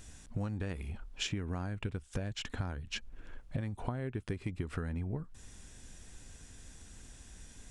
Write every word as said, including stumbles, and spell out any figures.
One day, she arrived at a thatched cottage and inquired if they could give her any work.